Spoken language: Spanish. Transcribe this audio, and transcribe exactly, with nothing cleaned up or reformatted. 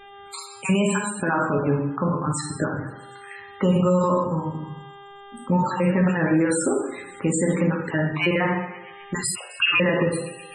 En esas trabajo yo como consultora. Tengo un, un jefe maravilloso que es el que nos plantea las